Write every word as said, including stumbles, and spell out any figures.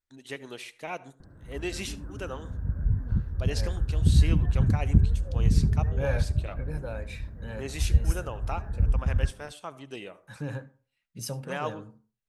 diagnosticado, é, não existe cura, não. Parece é. que, é um, que é um selo, que é um carimbo que te põe assim, acabou é, isso aqui, ó. É verdade. É, não existe é cura, não, tá? Você vai tomar remédio pro resto da sua vida aí, ó. Isso é um problema. É algo,